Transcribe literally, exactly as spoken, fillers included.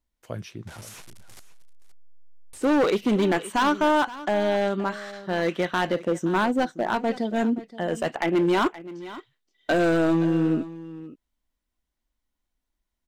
vorentschieden hast. So, ich bin Lina Zara, äh, mache gerade Personalsachbearbeiterin äh, seit einem Jahr. Ähm,